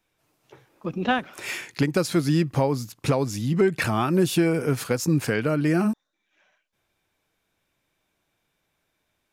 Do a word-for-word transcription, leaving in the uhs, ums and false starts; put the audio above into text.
Guten Tag. Klingt das für Sie plausibel? Kraniche fressen Felder leer?